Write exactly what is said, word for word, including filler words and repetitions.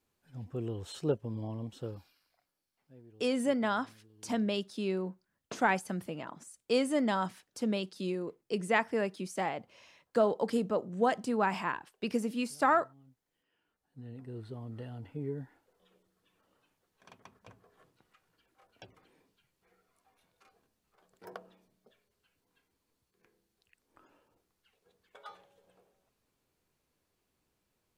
I don't put a little slip them on them, so maybe is enough to make you try something else, is enough to make you, exactly like you said, go, okay, but what do I have? Because if you start... And then it goes on down here.